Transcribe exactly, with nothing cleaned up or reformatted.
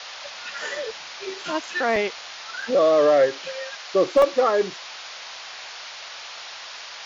That's great. All right. So sometimes